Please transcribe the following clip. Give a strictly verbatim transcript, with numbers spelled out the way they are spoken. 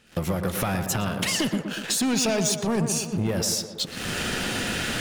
Motherfucker, five times. Suicide sprints. Yes.